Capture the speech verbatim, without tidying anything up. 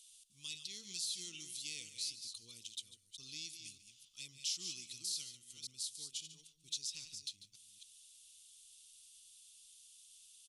My dear Monsieur Louvière, said the coadjutor, believe me, I am truly concerned for the misfortune which has happened to you.